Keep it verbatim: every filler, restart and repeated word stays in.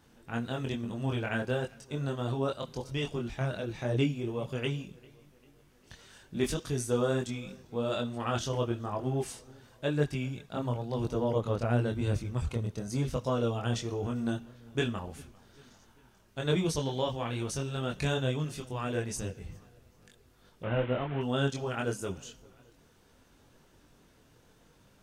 عن أمر من أمور العادات، إنما هو التطبيق الحالي الواقعي لفقه الزواج والمعاشرة بالمعروف التي أمر الله تبارك وتعالى بها في محكم التنزيل، فقال وعاشروهن بالمعروف. النبي صلى الله عليه وسلم كان ينفق على نسائه، وهذا أمر واجب على الزوج.